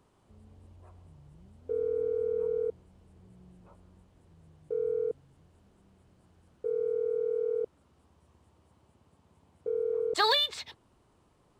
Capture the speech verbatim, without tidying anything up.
Delete!